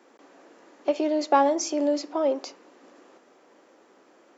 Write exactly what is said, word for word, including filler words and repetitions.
If you lose balance, you lose a point.